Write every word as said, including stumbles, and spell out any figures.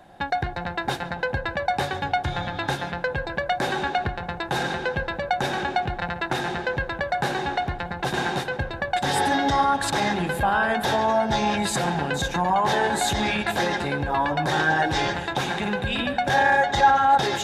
Can you find for me someone strong and sweet fitting on my knee? She can keep her job if